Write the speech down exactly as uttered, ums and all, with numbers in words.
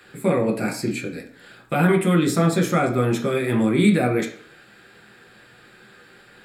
فارغ التحصیل شده و همینطور لیسانسش رو از دانشگاه اماری در رشته